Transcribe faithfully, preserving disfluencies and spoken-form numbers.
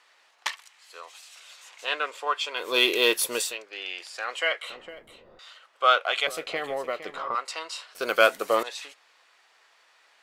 Still. And unfortunately, it's missing the soundtrack. soundtrack. But I guess but I care I guess more I about the content than about the bonus feature.